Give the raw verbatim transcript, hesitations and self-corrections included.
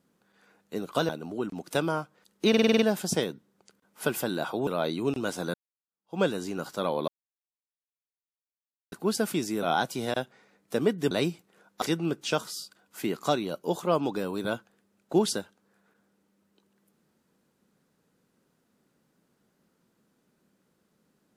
انقلب نمو المجتمع إلى فساد، فالفلاحون الزراعيون مثلا هم الذين اخترعوا الكوسة في زراعتها تمد عليه خدمة شخص في قرية أخرى مجاورة كوسة.